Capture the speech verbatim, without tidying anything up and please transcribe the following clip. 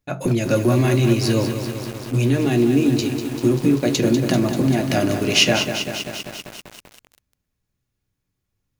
Omuyaga gw'amaani erizooba gwine amaani maingi gurikwiruka kilomita makumi ataano buri shaaha.